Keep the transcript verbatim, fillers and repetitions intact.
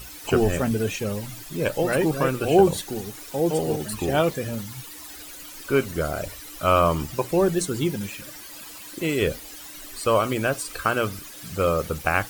cool Japan. friend of the show. Yeah, old right? school friend right? of the old show. School. Old, old school. school. Shout out to him. Good guy. Um, Before this was even a show. Yeah, yeah. So, I mean, that's kind of the the back